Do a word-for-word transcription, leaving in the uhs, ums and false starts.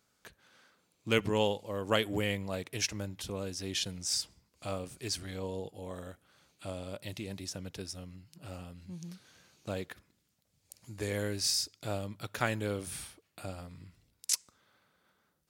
liberal or right-wing like instrumentalizations of Israel or uh, anti-anti-Semitism. Um, mm-hmm. Like there's um, a kind of um,